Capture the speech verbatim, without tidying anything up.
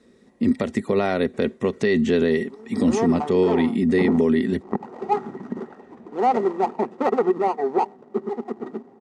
in particolare per proteggere i consumatori, i deboli, le